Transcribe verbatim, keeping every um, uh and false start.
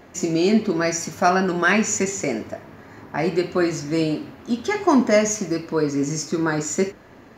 mas se fala no mais sessenta. Aí depois vem... E o que acontece depois? Existe o mais setenta.